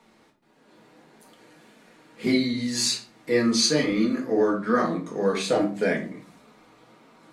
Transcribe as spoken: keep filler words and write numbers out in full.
He's insane or drunk or something.